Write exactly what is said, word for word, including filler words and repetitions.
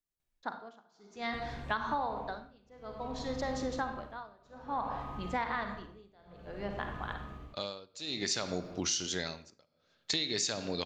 少多少时间，然后等你这个公式正式上轨道了之后，你再按比例的每个月返还。呃，这个项目不是这样子的。这个项目的